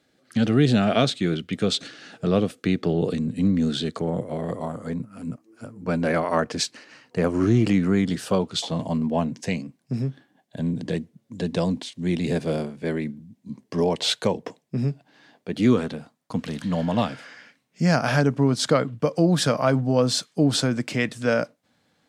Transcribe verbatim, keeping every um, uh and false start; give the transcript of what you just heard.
Yeah, the reason I ask you is because a lot of people in, in music or or, or in, in, uh, when they are artists, they are really really focused on, on one thing, mm-hmm. and they they don't really have a very broad scope. Mm-hmm. But you had a complete normal life. Yeah, I had a broad scope, but also I was also the kid that